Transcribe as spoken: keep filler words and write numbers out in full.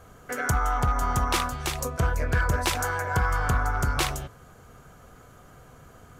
Otra que me abrazara.